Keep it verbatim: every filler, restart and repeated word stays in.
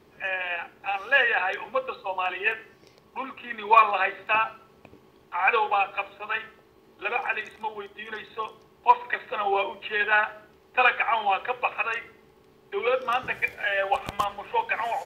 aan leeyahay ummadda Soomaaliyeed dhulkiini waa la haystaa cadow baa qabsaday laba cadow isma weydiinayso qof kastana waa u jeedaa tala gacan waa ka baxday dawlad maanta wax maamusho gacan